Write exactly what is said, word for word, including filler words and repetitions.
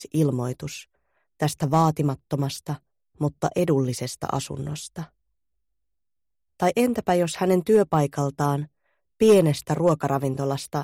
ilmoitus tästä vaatimattomasta, mutta edullisesta asunnosta. Tai entäpä jos hänen työpaikaltaan, pienestä ruokaravintolasta,